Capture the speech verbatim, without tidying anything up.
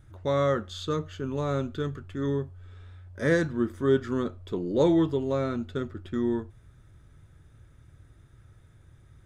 required suction line temperature, add refrigerant to lower the line temperature,